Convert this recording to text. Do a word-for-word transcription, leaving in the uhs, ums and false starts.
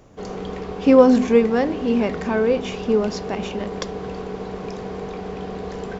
He was driven, he had courage, he was passionate.